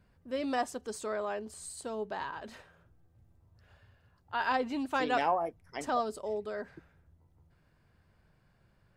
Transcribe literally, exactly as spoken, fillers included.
They messed up the storyline so bad. I, I didn't find See, out until I, I was older.